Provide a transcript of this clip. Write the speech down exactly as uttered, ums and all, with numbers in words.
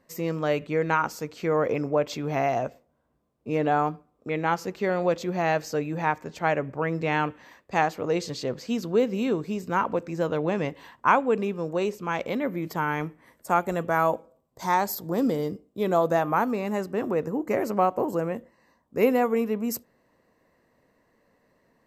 seem like you're not secure in what you have. You know, you're not secure in what you have. So you have to try to bring down past relationships. He's with you. He's not with these other women. I wouldn't even waste my interview time talking about past women, you know, that my man has been with. Who cares about those women? They never need to be.